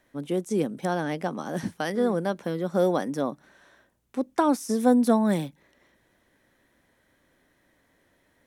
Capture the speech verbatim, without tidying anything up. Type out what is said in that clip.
我觉得自己很漂亮还干嘛的，反正就是我那朋友就喝完之后，不到十分钟哎、欸，